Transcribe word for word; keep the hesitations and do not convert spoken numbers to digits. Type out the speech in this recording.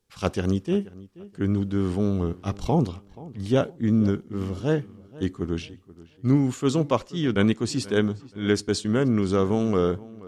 fraternité que nous devons apprendre, il y a une vraie écologie. Nous faisons partie d'un écosystème. L'espèce humaine, nous avons... Euh,